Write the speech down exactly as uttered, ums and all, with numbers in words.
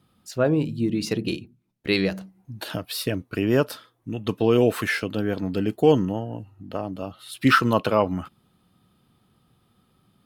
С вами Юрий и Сергей. Привет. Да, всем привет. Ну, до плей-офф еще, наверное, далеко, но да-да, спишем на травмы.